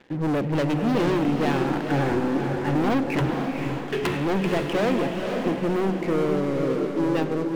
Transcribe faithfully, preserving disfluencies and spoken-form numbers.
vous l'avez dit, hein, il y a un, un manque, un manque d'accueil, simplement que nous n'avons